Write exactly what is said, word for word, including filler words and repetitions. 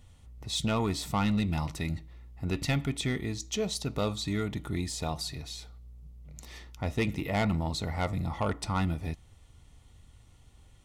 The snow is finally melting, and the temperature is just above zero degrees Celsius. I think the animals are having a hard time of it.